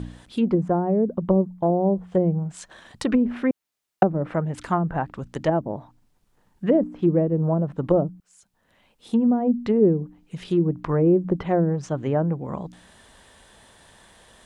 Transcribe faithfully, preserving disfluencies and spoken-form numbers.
He desired, above all things, to be free forever from his compact with the devil. This he read in one of the books. He might do if he would brave the terrors of the underworld.